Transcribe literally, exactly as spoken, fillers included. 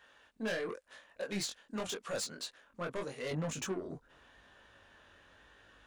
No, at least not at present. My brother here, not at all.